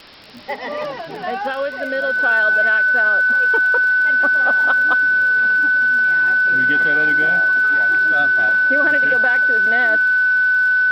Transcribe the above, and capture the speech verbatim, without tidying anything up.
It's always the middle child that acts out. Did we get that other guy? Yeah, we stopped. He wanted to go back to his nest.